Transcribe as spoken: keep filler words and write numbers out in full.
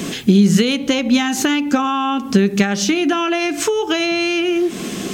Ils étaient bien cinquante, cachés dans les fourrés.